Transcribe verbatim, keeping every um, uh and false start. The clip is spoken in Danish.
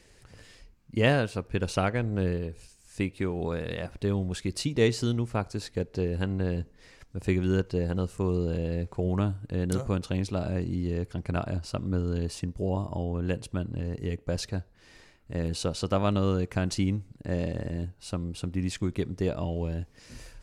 Ja, altså Peter Sagan øh, fik jo, øh, ja, det er jo måske ti dage siden nu faktisk, at øh, han, øh, man fik at vide, at øh, han havde fået øh, corona øh, nede ja. på en træningslejr i øh, Gran Canaria, sammen med øh, sin bror og landsmand øh, Erik Baska. Øh, så, så der var noget karantæne, øh, som, som de lige skulle igennem der, og, øh,